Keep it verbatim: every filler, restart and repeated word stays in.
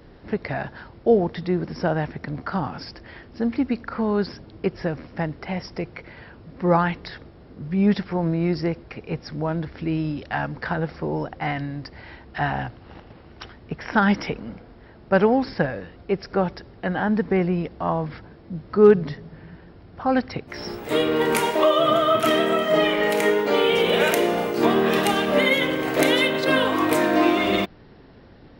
Africa or to do with the South African cast, simply because it's a fantastic, bright, beautiful music. It's wonderfully um, colourful and uh, exciting, but also it's got an underbelly of good politics.